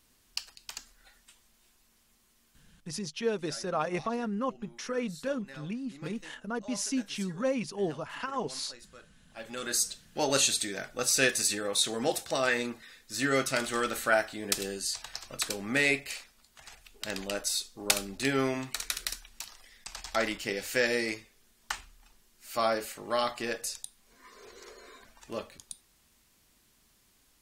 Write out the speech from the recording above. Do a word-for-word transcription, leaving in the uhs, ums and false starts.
Missus Jervis, said I, if I am not betrayed, don't leave me, and I beseech you, raise all the house. I've noticed, well, let's just do that. Let's say it to zero. So we're multiplying zero times wherever the frac unit is. Let's go make, and let's run doom. I D K F A, five for rocket. Look.